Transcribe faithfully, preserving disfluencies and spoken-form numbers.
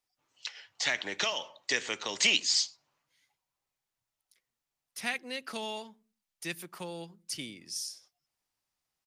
Technical difficulties. Technical difficulties.